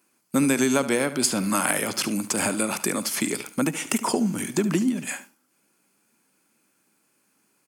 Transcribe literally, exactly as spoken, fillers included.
Den där lilla bebisen, nej, jag tror inte heller att det är något fel. Men det, det kommer ju, det blir ju det.